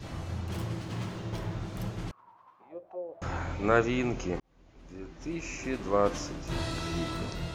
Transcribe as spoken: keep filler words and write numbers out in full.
новинки две тысячи двадцать